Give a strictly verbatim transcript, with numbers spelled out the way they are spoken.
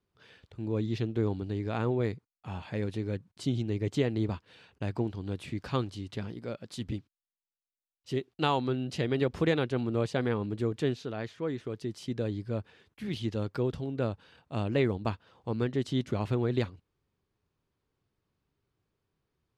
通过医生对我们的一个安慰啊，还有这个信心的一个建立吧，来共同的去抗击这样一个疾病。行，那我们前面就铺垫了这么多，下面我们就正式来说一说这期的一个具体的沟通的呃内容吧。我们这期主要分为两